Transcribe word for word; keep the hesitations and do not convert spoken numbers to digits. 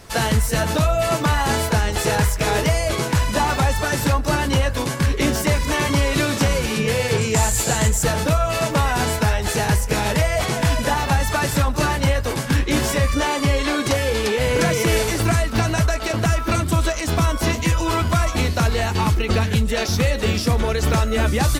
Останься дома, останься скорей. Давай спасем планету и всех на ней людей. Останься дома, останься скорей. Давай спасем планету и всех на ней людей. Россия, Израиль, Канада, Китай, французы, испанцы и Уругвай, Италия, Африка, Индия, Шведы, еще море стран не объятых.